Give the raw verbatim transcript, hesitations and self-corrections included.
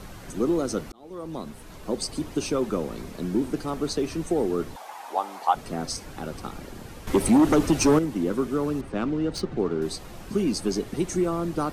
As little as a dollar a month helps keep the show going and move the conversation forward, one podcast at a time. If you would like to join the ever-growing family of supporters, please visit patreon dot